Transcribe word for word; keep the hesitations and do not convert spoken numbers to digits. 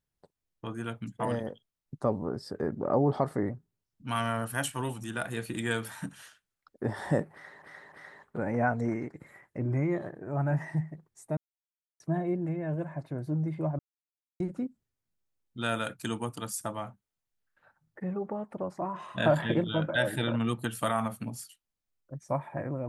فاضي لك محاولة. آه. طب س- اول حرف ايه؟ ما ما فيهاش حروف دي، لا هي في إجابة. يعني اللي هي انا استنى، اسمها ايه اللي هي غير حتشبسوت دي؟ في واحده تيتي. لا لا، كيلوباترا السبعة. كليوباترا صح. ايه آخر الغباء آخر ده؟ الملوك الفراعنة في مصر. صح، ايه الغباء